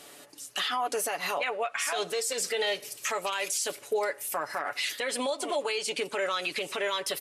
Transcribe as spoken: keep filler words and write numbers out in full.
How does that help? Yeah, what, so this is going to provide support for her. There's multiple ways you can put it on. You can put it on to